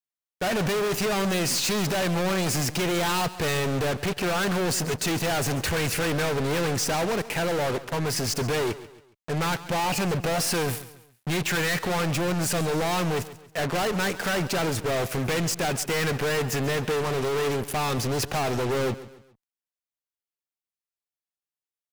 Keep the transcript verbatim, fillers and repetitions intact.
Great to be with you on these Tuesday mornings as Giddy Up and uh, pick your own horse at the two thousand twenty-three Melbourne Yearling Sale. What a catalogue it promises to be. And Mark Barton, the boss of Nutrient Equine, joins us on the line with our great mate Craig Judd as well from Ben Stud Standardbreds, and they've been one of the leading farms in this part of the world.